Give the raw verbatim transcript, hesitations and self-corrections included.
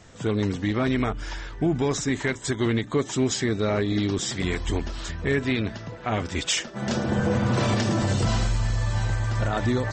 aktuelnim zbivanjima u Bosni i Hercegovini, kod susjeda i u svijetu. Edin Avdić. Radio